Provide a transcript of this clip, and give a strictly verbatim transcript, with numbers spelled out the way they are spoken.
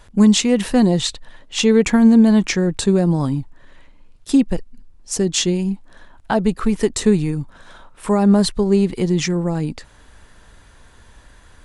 When she had finished, she returned the miniature to Emily. "Keep it," said she. "I bequeath it to you, for I must believe it is your right."